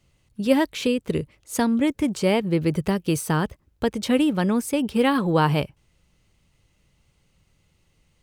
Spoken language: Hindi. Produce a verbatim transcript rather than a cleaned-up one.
यह क्षेत्र समृद्ध जैव विविधता के साथ पतझड़ी वनों से घिरा हुआ है।